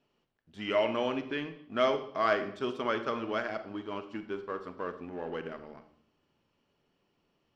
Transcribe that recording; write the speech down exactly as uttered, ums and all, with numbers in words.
Do y'all know anything? No? All right, until somebody tells me what happened, we're going to shoot this person first and move our way down the line.